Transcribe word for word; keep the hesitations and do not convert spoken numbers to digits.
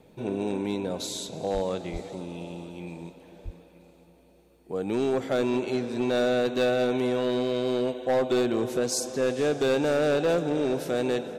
من الصالحين ونوحا إذ نادى من قبل فاستجبنا له فنجيناه